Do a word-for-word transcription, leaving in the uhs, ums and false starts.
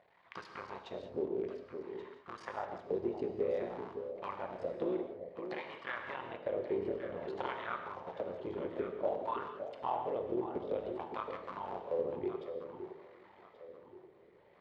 doisprezece zboruri puse la dispoziție de organizatori. Trei dintre avioane care au utilizat în Australia cu următoarea sprijinul Open au avut la bord persoane infectate cu nouă coronavirus.